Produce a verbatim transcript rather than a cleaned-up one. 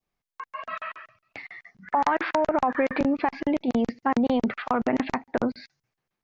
All four operating facilities are named for benefactors.